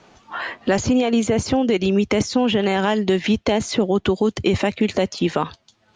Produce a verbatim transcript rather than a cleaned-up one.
La signalisation des limitations générales de vitesse sur autoroute est facultative.